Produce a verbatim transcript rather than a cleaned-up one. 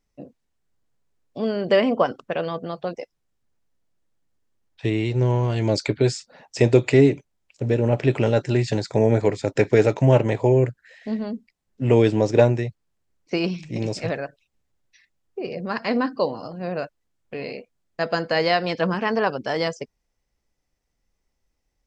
Mm, de vez en cuando, pero no, no todo el tiempo. Sí, no, además que pues siento que ver una película en la televisión es como mejor, o sea, te puedes acomodar mejor, Ujú. lo ves más grande Sí, y no es sé. verdad. Sí, es más, es más cómodo, es verdad. Eh, la pantalla, mientras más grande la pantalla, se